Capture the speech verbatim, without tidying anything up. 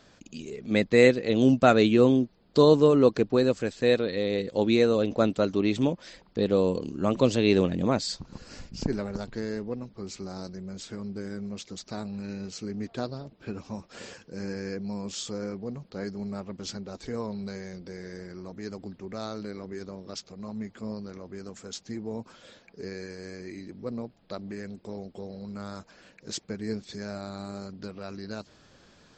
meter en un pabellón todo lo que puede ofrecer eh, Oviedo en cuanto al turismo, pero lo han conseguido un año más. Sí, la verdad que bueno, pues la dimensión de nuestro stand es limitada, pero eh, hemos eh, bueno traído una representación de, del Oviedo cultural, del Oviedo gastronómico, del Oviedo festivo, eh, y bueno, también con, con una experiencia de realidad.